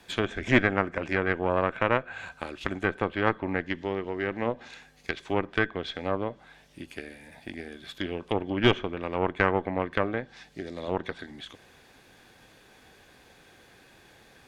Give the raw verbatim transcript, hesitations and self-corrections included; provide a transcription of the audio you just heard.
Eso es seguir en la alcaldía de Guadalajara al frente de esta ciudad con un equipo de gobierno que es fuerte, cohesionado y que, y que estoy orgulloso de la labor que hago como alcalde y de la labor que hacen mis compañeros.